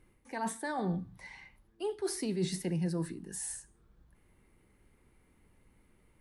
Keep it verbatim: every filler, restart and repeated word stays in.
que elas são impossíveis de serem resolvidas.